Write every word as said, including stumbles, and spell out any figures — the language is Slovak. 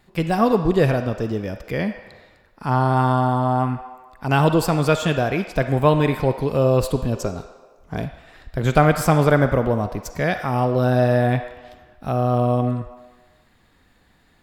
Keď náhodou bude hrať na tej deviatke a, a náhodou sa mu začne dariť, tak mu veľmi rýchlo stupne cena. Hej. Takže tam je to samozrejme problematické, ale um,